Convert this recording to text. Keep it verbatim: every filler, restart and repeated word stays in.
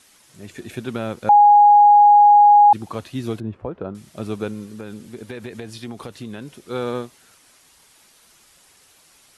Ich, ich finde immer, äh, Demokratie sollte nicht foltern. Also wenn, wenn wer, wer, wer sich Demokratie nennt, äh,